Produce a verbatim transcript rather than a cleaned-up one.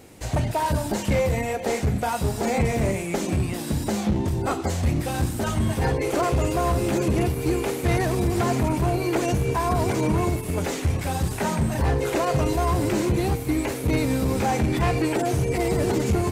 Like I don't care, baby, by the way, uh, because I'm happy. Come along if you feel like a room without a roof. Because I'm happy. Come along if you feel like happiness is true.